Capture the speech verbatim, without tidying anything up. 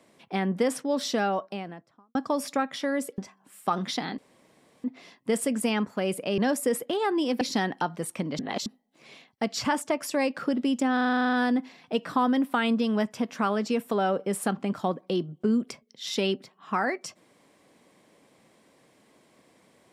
And this will show anatomical structures and function. This exam plays a diagnosis and the evaluation of this condition. A chest x-ray could be done. A common finding with tetralogy of Fallot is something called a boot-shaped heart.